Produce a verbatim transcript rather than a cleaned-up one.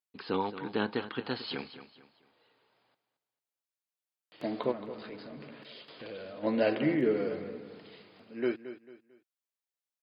Exemple d'interprétation. Encore un autre exemple. Euh, on a lu euh, le, le